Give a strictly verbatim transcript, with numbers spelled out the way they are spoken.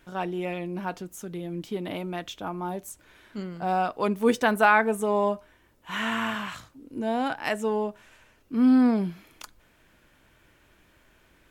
Parallelen hatte zu dem T N A-Match damals. Hm. Äh, und wo ich dann sage so, ach, ne, also, mh,